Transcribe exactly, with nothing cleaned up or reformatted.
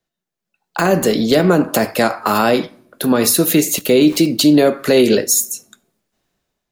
Add Yamataka Eye to my sophisticated dinner playlist.